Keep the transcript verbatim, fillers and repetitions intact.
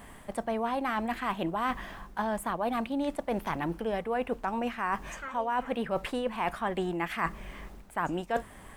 จะไปว่ายน้ำนะคะเห็นว่าสระว่ายน้ำที่นี่จะเป็นสระน้ำเกลือด้วยถูกต้องไหมคะเพราะว่าพอดีว่าพี่แพ้คลอรีนนะคะสามีก็